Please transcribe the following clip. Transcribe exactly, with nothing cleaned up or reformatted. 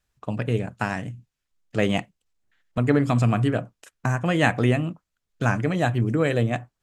ของพระเอกอะตายอะไรเงี้ยมันก็เป็นความสัมพันธ์ที่แบบอาก็ไม่อยากเลี้ยงหลานก็ไม่อยากอยู่ด้วยอะไรเงี้ย